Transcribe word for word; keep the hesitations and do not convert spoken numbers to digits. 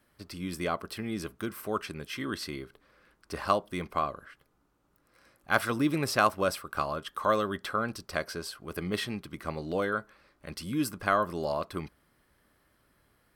to use the opportunities of good fortune that she received to help the impoverished. After leaving the Southwest for college, Carla returned to Texas with a mission to become a lawyer and to use the power of the law to